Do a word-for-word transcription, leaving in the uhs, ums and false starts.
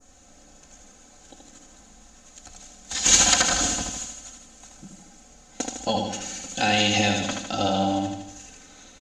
Oh, I have uh,